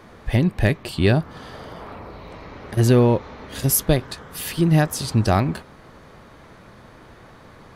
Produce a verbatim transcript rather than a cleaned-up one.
Paint Pack hier. Also, Respekt. Vielen herzlichen Dank.